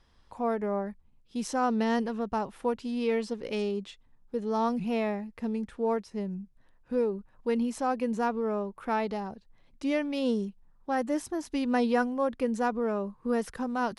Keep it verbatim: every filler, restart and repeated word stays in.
corridor, he saw a man of about forty years of age, with long hair, coming towards him, who, when he saw Genzaburo, cried out, "Dear me! Why, this must be my young lord Genzaburo, who has come out